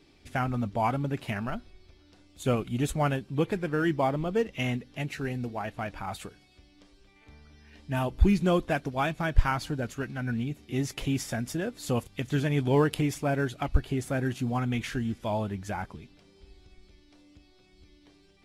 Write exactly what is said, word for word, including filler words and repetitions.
found on the bottom of the camera. So you just want to look at the very bottom of it and enter in the Wi-Fi password. Now, please note that the Wi-Fi password that's written underneath is case sensitive. So if, if there's any lowercase letters, uppercase letters, you want to make sure you follow it exactly.